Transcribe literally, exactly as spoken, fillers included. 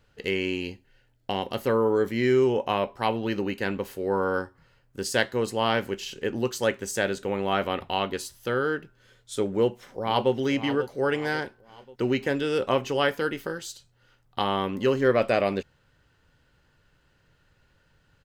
a uh, a thorough review uh, probably the weekend before the set goes live, which it looks like the set is going live on August third. So we'll probably be recording that the weekend of, of July thirty-first. Um, you'll hear about that on the